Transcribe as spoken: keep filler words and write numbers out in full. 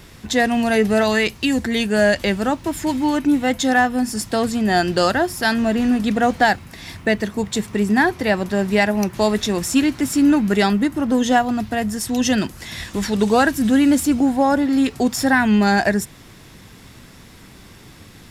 Черноморе и Вероя и от Лига Европа футболът ни вече равен с този на Андора, Сан Марино и Гибралтар. Петър Хупчев призна, трябва да вярваме повече в силите си, но Брьонби продължава напред заслужено. В Лудогорец дори не си говорили от срам.